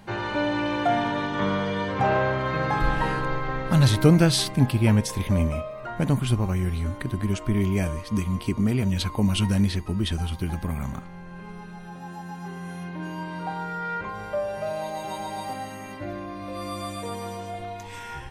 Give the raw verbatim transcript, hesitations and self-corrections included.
Αναζητώντας την κυρία Μετστριχνίνη, με τον Χρήστο Παπαγεωργίου και τον κύριο Σπύρο Ηλιάδη στην τεχνική επιμέλεια μιας ακόμα ζωντανής εκπομπής εδώ στο τρίτο πρόγραμμα.